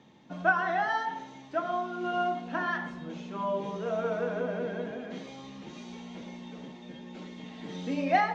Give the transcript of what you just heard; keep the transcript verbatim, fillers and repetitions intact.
Fire, don't look past my shoulder. The